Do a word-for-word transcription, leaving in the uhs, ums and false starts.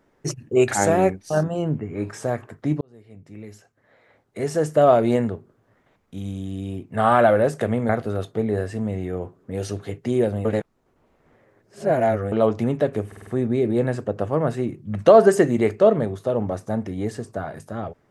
Es- cálidos. Exactamente, exacto, tipos de gentileza. Esa estaba viendo. Y no, la verdad es que a mí me harto esas pelis así medio, medio subjetivas, medio raro. La ultimita que fui vi, vi en esa plataforma, sí. Todos de ese director me gustaron bastante y esa está, está